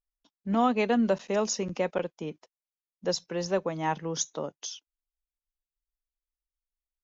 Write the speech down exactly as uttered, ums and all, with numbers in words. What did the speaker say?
No hagueren de fer el cinquè partit, després de guanyar-los tots.